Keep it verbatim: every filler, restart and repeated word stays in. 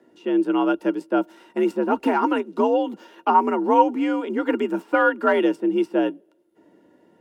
and all that type of stuff. And he said, okay, I'm going to gold, uh, I'm going to robe you, and you're going to be the third greatest. And he said,